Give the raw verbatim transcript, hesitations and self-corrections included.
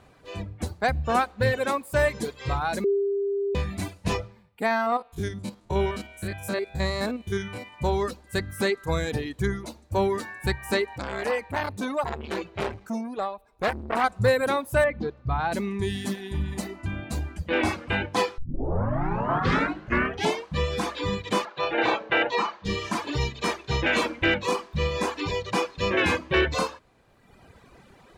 Pepper hot, baby, don't say goodbye to me. Count two, four, six, eight, ten, two, four, six, eight, twenty, two, four, six, eight, thirty. Count to a hundred, cool off. Pepper hot, baby, don't say goodbye to me.